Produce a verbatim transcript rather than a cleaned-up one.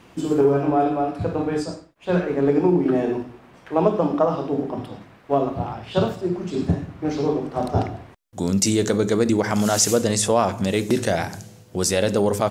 soo dhawaano maalin maalinta ka dambaysa sharciga lagama weynaado lama damqada hadduu ku qabto waa la raacaa sharaftay ku jirtaa in shuruucdu taabtaan goontii iyo gabagabadii waxaa munaasabadani soo afmeeray dirka wasaaradda warfaafinta